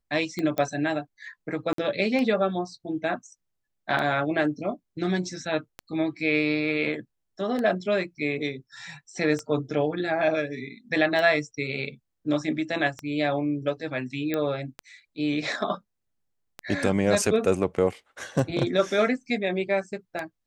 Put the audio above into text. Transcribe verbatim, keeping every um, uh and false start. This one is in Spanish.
ahí sí no pasa nada. Pero cuando ella y yo vamos juntas a un antro, no manches, o sea, como que todo el antro de que se descontrola, de, de la nada, este, nos invitan así a un lote baldío en- y, Y tu o amiga sea, tú- aceptas lo peor. y lo peor es que mi amiga acepta.